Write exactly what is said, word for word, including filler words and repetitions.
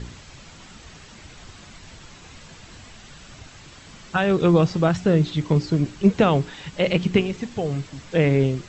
Ah, eu, eu gosto bastante de consumir. Então, é, é que tem esse ponto. É,